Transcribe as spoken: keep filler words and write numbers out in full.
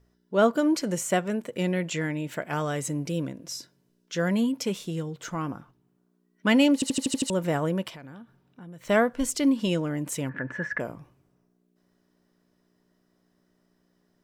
Welcome to the seventh inner journey for allies and demons, Journey to Heal Trauma. My name is LaValle McKenna. I'm a therapist and healer in San Francisco.